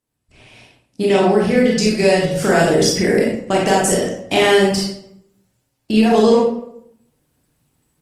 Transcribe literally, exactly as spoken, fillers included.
You know, we're here to do good for others, period. Like, that's it. And you have a little